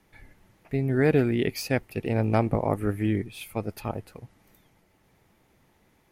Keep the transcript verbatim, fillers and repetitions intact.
been readily accepted in a number of reviews for the title.